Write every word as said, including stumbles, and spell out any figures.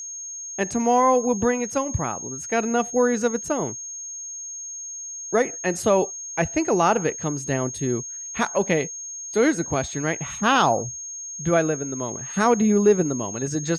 And tomorrow will bring its own problems. It's got enough worries of its own. Right? And so I think a lot of it comes down to, how, okay, so here's the question, right? How do I live in the moment? How do you live in the moment? Is it just